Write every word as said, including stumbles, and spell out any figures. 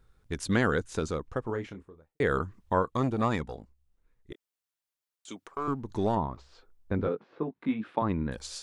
Its merits as a preparation for the hair are undeniable. Its superb gloss and a silky fineness